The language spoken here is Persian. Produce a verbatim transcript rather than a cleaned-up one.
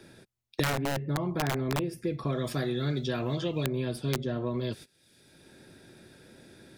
در ویتنام برنامه‌ای است که کارآفرینان جوان را با نیازهای جوامع